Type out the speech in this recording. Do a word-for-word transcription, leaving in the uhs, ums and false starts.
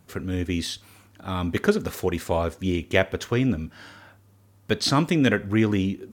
different movies um, because of the forty-five year gap between them. But something that it really